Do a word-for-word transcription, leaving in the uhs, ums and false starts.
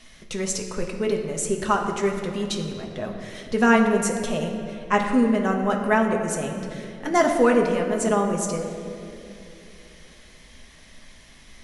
Characteristic quick-wittedness, he caught the drift of each innuendo, divined whence it came, at whom and on what ground it was aimed, and that afforded him, as it always did,